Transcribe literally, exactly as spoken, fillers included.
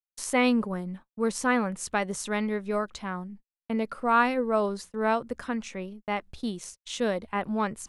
sanguine, were silenced by the surrender of Yorktown, and a cry arose throughout the country that peace should at once